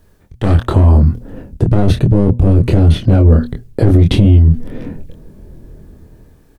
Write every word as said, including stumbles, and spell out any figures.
dot com, the Basketball Podcast Network. Every team,